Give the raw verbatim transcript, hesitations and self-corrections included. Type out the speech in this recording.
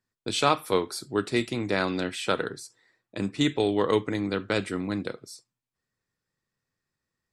The shop folks were taking down their shutters, and people were opening their bedroom windows.